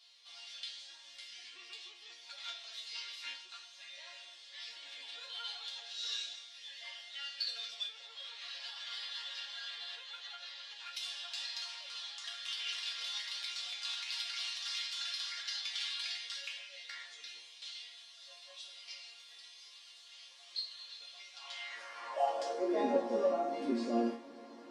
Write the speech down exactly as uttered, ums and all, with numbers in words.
Okay, let's put it on.